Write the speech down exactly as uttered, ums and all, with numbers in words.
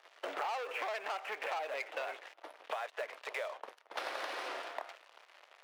I'll try not to die next time. Five seconds to go.